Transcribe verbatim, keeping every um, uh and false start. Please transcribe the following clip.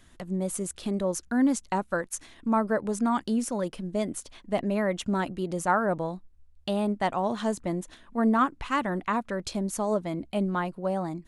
Of Missus Kendall's earnest efforts, Margaret was not easily convinced that marriage might be desirable, and that all husbands were not patterned after Tim Sullivan and Mike Whalen.